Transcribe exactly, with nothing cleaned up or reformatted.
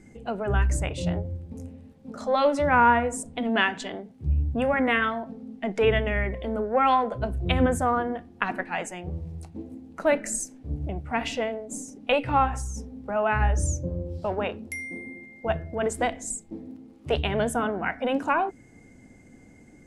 of relaxation. Close your eyes and imagine you are now a data nerd in the world of Amazon advertising. Clicks, impressions, A C O S, R O A S. But wait, what, what is this? The Amazon Marketing Cloud?